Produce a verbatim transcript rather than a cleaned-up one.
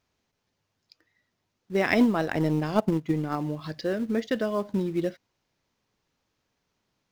Wer einmal einen Nabendynamo hatte, möchte darauf nie wieder